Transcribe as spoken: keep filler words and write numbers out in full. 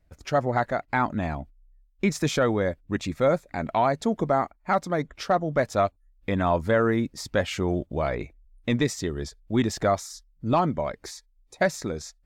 Travel Hacker out now. It's the show where Richie Firth and I talk about how to make travel better in our very special way. In this series, we discuss Lime bikes, Teslas,